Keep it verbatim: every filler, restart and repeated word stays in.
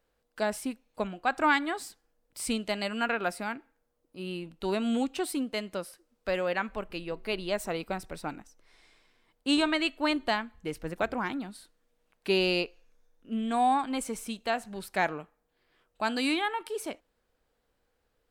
casi como cuatro años sin tener una relación y tuve muchos intentos, pero eran porque yo quería salir con las personas. Y yo me di cuenta, después de cuatro años, que no necesitas buscarlo. Cuando yo ya no quise,